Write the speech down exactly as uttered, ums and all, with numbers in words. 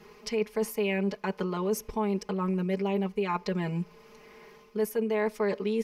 Rotate for sand at the lowest point along the midline of the abdomen. Listen there for at least